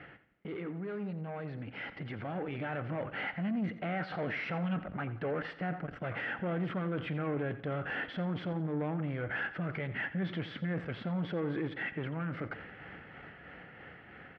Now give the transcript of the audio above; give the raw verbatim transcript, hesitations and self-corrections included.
It, it really annoys me. Did you vote? You got to vote. And then these assholes showing up at my doorstep with like, well, I just want to let you know that uh, so-and-so Maloney or fucking Mister Smith or so-and-so is, is, is running for...